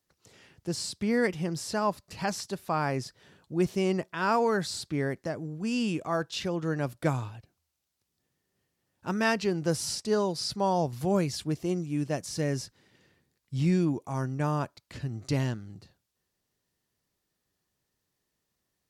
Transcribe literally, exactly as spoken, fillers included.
The Spirit himself testifies within our spirit that we are children of God. Imagine the still small voice within you that says, "You are not condemned."